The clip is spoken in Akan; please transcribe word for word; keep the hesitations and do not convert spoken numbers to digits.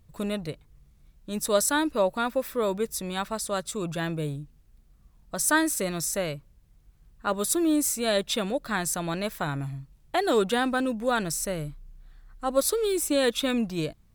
kunu de. Nti ɔsan pɛ ɔkwan foforo a obetumi afa so akye odwan ba yi. Ɔsan se no sɛ, abosomi nsia a atwam woka nsamɔne fa me ho. Ɛna odwan ba no bua no sɛ, abosomi nsia a atwam de